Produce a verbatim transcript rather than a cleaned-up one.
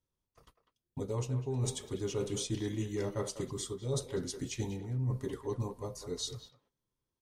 Мы должны полностью поддержать усилия Лиги арабских государств для обеспечения мирного переходного процесса.